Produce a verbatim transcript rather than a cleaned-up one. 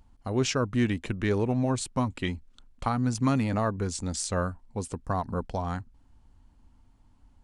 I wish our beauty could be a little more spunky. Time is money in our business, sir, was the prompt reply.